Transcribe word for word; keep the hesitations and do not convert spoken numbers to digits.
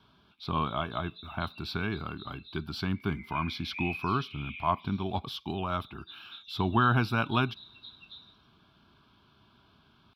So I, I have to say, I, I did the same thing, pharmacy school first and then popped into law school after. So where has that led you?